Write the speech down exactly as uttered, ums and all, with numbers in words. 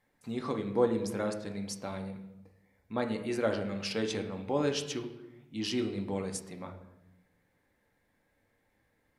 s njihovim boljim zdravstvenim stanjem, manje izraženom šećernom bolešću i žilnim bolestima.